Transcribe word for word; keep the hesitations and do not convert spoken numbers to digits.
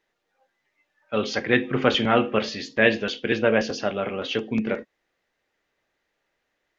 El secret professional persisteix després d'haver cessat la relació contractual.